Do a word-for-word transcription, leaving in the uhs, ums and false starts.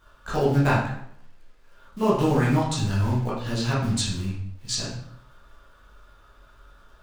called me back. Lord Loring ought to know what has happened to me, he said.